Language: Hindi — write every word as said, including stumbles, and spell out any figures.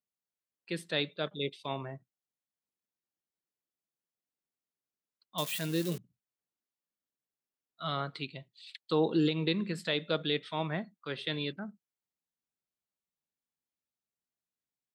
किस टाइप का प्लेटफ़ॉर्म है? ऑप्शन दे दूँ? अ, ठीक है। तो लिंक्डइन किस टाइप का प्लेटफ़ॉर्म है? क्वेश्चन ये था।